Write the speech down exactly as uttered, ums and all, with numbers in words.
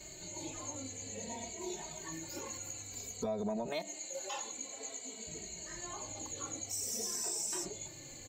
Rồi các bạn bấm nét.